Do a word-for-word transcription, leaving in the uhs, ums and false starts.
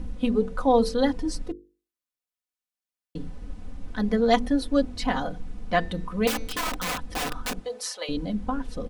He would cause letters to be, and the letters would tell that the great King Arthur had been slain in battle.